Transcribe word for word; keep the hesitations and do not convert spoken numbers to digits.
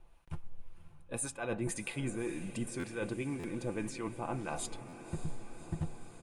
Es ist allerdings die Krise, die zu dieser dringenden Intervention veranlasst.